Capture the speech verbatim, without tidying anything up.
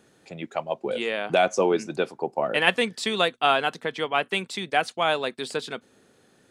can you come up with? Yeah. That's always the difficult part. And I think too, like, uh, not to cut you off, I think too, that's why like there's such an